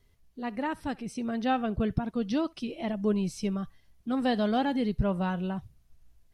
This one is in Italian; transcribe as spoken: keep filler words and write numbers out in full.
La graffa che si mangiava in quel parco giochi era buonissima, non vedo l'ora di riprovarla.